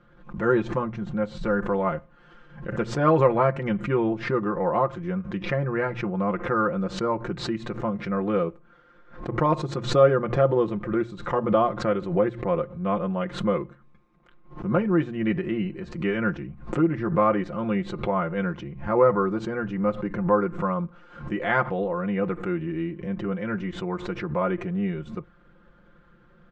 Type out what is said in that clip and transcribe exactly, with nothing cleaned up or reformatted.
various functions necessary for life. If the cells are lacking in fuel, sugar, or oxygen, the chain reaction will not occur and the cell could cease to function or live. The process of cellular metabolism produces carbon dioxide as a waste product, not unlike smoke. The main reason you need to eat is to get energy. Food is your body's only supply of energy. However, this energy must be converted from the apple or any other food you eat into an energy source that your body can use. The